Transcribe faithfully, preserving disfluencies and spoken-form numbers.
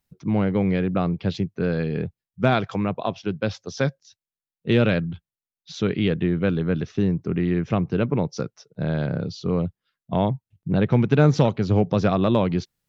många gånger ibland kanske inte välkomna på absolut bästa sätt, är jag rädd, så är det ju väldigt, väldigt fint och det är ju framtiden på något sätt. Eh, så ja, när det kommer till den saken så hoppas jag alla lag